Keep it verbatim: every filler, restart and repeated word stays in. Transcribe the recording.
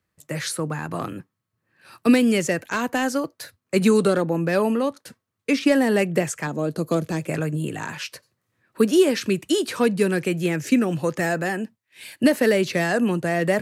szobában. A mennyezet átázott, egy jó darabon beomlott, és jelenleg deszkával takarták el a nyílást. Hogy ilyesmit így hagyjanak egy ilyen finom hotelben? Ne felejts el, mondta Elder,